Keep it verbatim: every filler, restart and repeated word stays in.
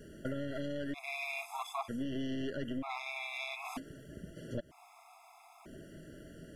على آله وصحبه أجمعين.